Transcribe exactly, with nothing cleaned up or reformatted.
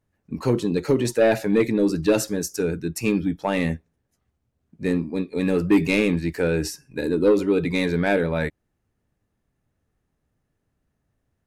coaching the coaching staff and making those adjustments to the teams we playing than when in those big games, because th- those are really the games that matter. Like